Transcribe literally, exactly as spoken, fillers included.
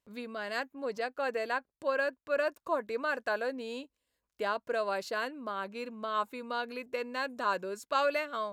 विमानांत म्हज्या कदेलाक परत परत खोंटी मारतालो न्ही, त्या प्रवाशान मागीर माफी मागली तेन्ना धादोस पावलें हांव.